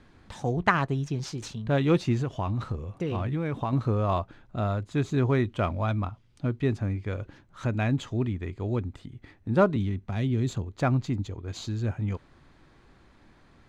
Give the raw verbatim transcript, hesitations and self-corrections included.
头大的一件事情。对，尤其是黄河，对啊，因为黄河啊，呃，就是会转弯嘛，会变成一个很难处理的一个问题。你知道李白有一首《将进酒》的诗是很有，